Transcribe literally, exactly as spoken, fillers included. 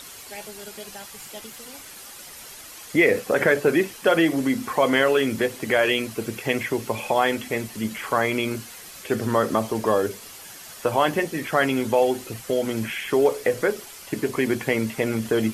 describe a little bit about the study for us? Yes. Okay, so this study will be primarily investigating the potential for high-intensity training to promote muscle growth. So high-intensity training involves performing short efforts, typically between ten and thirty